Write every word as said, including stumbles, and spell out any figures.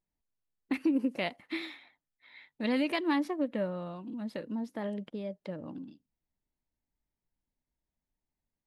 Enggak. Berarti kan masuk dong. Masuk nostalgia dong.